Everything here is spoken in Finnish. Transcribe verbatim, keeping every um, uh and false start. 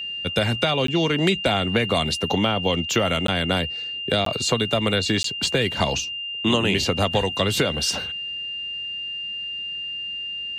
Että eihän täällä on juuri mitään vegaanista, kun mä voin syödä näin ja näin. Ja se oli tämmöinen siis steakhouse, no niin. missä tämä porukka oli syömässä.